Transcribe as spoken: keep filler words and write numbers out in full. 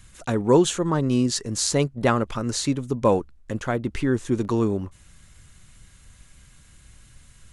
I rose from my knees and sank down upon the seat of the boat and tried to peer through the gloom.